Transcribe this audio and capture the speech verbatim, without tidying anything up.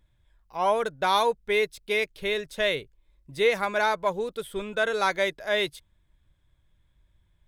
आओर दाँव पैञ्च के खेल छै, जे हमरा बहुत सुन्दर लागैत अछि।